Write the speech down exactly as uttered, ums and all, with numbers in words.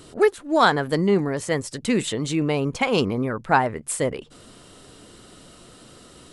Which one of the numerous institutions you maintain in your private city?